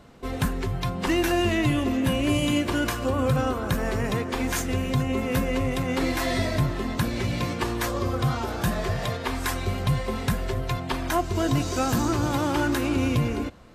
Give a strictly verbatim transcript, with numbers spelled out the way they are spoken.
दिल उम्मीद तोड़ा है किसी ने, अपनी कहानी